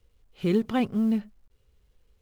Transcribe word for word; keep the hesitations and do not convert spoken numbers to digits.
Helbringende